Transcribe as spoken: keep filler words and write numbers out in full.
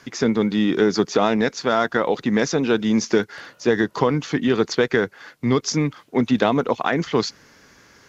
sind und die äh, sozialen Netzwerke, auch die Messenger-Dienste sehr gekonnt für ihre Zwecke nutzen und die damit auch Einfluss